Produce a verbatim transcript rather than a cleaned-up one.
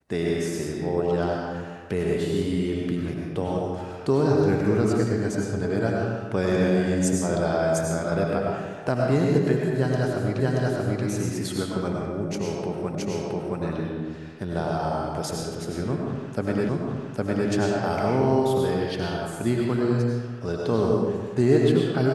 de cebolla, perejil, pimentón, todas las verduras que tengas en tu nevera pueden ir encima de la, encima de la arepa. También depende ya de la familia, de la familia si, si suele comer mucho o poco, mucho o poco en el, en la, pues, en el desayuno. También le, ¿no? También le echan arroz, o le echan frijoles, o de todo. De hecho, algo